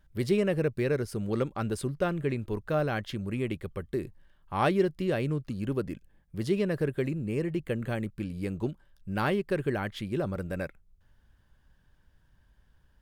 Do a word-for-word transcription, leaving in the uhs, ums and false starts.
விஜயநகரப் பேரரசு மூலம் அந்த சுல்தான்களின் பொற்கால ஆட்சி முறியடிக்கப்பட்டு ஆயிரத்தி ஐநூத்தி இருவதில் விஜயநகர்களின் நேரடிக் கண்காணிப்பில் இயங்கும் நாயக்கர்கள் ஆட்சியில் அமர்ந்தனர்.